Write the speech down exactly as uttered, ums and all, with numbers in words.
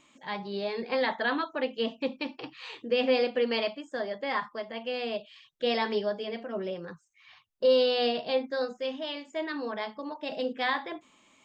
allí en, en la trama porque desde el primer episodio te das cuenta que, que el amigo tiene problemas. Eh, entonces él se enamora como que en cada temporada